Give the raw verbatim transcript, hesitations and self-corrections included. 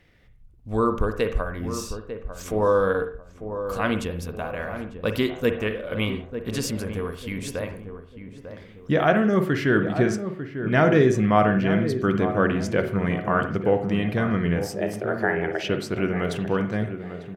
were birthday parties, were birthday parties for for climbing gyms at that era. Like it, like they, I mean, it just seems like they were a huge thing. They were a huge thing. Yeah, I don't know for sure because nowadays in modern gyms, birthday parties definitely aren't the bulk of the income. I mean, it's it's the recurring memberships that are the most important thing.